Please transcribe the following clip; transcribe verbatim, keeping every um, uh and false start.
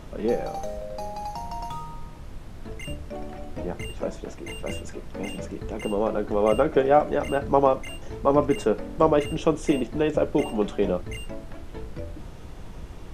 Oh yeah. Ja, ich weiß, wie das geht, ich weiß, wie das geht, ich weiß, wie das geht. Danke, Mama, danke, Mama, danke. Ja, ja, ja, Mama, Mama, bitte. Mama, ich bin schon zehn, ich bin jetzt ein Pokémon-Trainer.